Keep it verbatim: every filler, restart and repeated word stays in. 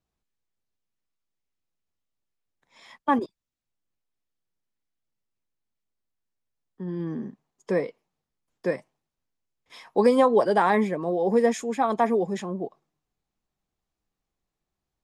那你嗯，对对，我跟你讲我的答案是什么？我会在书上，但是我会生火。